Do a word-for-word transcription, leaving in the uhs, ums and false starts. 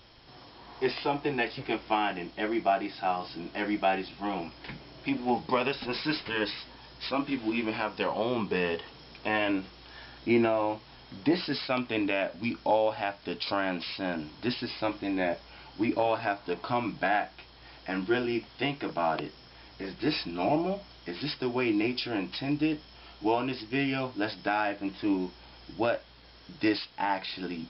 It's something that you can find in everybody's house, in everybody's room. People with brothers and sisters, some people even have their own bed. And, you know, this is something that we all have to transcend. This is something that we all have to come back and really think about it. Is this normal? Is this the way nature intended? Well, in this video, let's dive into what this actually